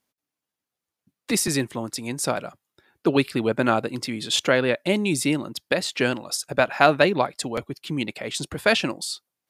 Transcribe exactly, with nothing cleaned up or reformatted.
This is Influencing Insider, the weekly webinar that interviews Australia and New Zealand's best journalists about how they like to work with communications professionals.